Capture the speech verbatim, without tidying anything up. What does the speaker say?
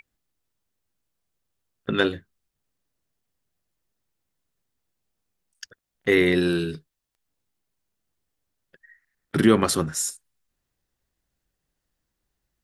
Ándale. El río Amazonas.